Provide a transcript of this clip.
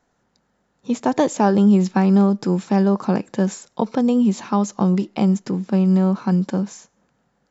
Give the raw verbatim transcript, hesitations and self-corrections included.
he started selling his vinyl to fellow collectors opening his house on weekends to vinyl hunters